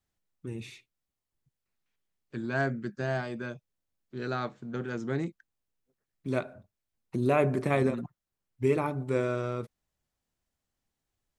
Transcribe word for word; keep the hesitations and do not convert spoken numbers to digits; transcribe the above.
ماشي. اللاعب بتاعي ده بيلعب في الدوري الاسباني. لا. اللاعب بتاعي ده مم. بيلعب